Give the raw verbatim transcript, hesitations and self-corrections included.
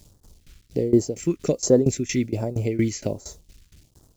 There IS A Food Court Selling Sushi behind Harrie's House